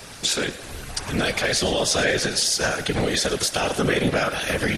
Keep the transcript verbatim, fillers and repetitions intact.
So in that case, all I'll say is it's, uh, given what you said at the start of the meeting about every